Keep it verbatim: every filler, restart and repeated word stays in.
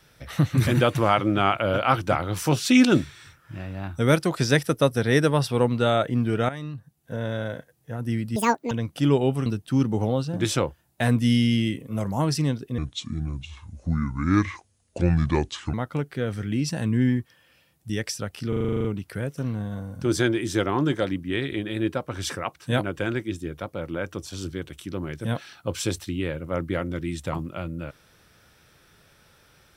En dat waren na uh, acht dagen fossielen. Ja, ja. Er werd ook gezegd dat dat de reden was waarom dat Indurain... Uh, ja, die, die met een kilo over de Tour begonnen zijn. Dus zo. En die normaal gezien in het, in het, in het goede weer kon die dat gemakkelijk uh, verliezen. En nu die extra kilo die kwijt. En, uh... Toen zijn de Iseran de Galibier in één etappe geschrapt. Ja. En uiteindelijk is die etappe herleid tot zesenveertig kilometer ja. op Sestriere, waar Bjarne Ries dan een... Uh,